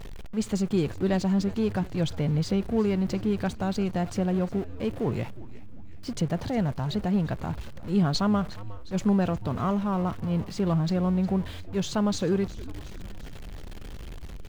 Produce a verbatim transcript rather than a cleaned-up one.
Mistä se kiika? Yleensähän se kiika, jos tennis ei kulje, niin se kiikastaa siitä, että siellä joku ei kulje. Sitten sitä treenataan, sitä hinkataan. Ihan sama, jos numerot on alhaalla, niin silloinhan siellä on niin kuin, jos samassa yrit...